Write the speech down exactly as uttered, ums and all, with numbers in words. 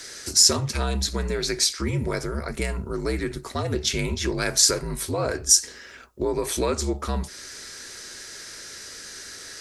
Sometimes when there's extreme weather, again related to climate change, you'll have sudden floods. Well, the floods will come